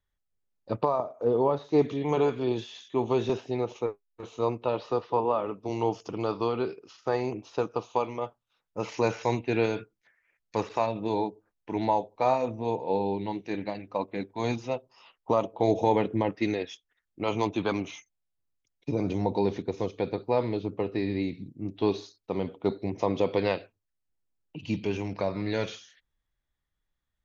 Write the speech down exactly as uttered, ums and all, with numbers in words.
Epá, eu acho que é a primeira vez que eu vejo assim na seleção estar-se a falar de um novo treinador sem, de certa forma, a seleção ter eh, passado por um mau bocado ou não ter ganho qualquer coisa. Claro que com o Roberto Martinez nós não tivemos, tivemos uma qualificação espetacular, mas a partir daí notou-se também porque começámos a apanhar equipas um bocado melhores